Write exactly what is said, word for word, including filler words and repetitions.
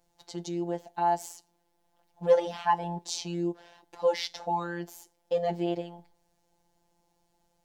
to do with us really having to push towards innovating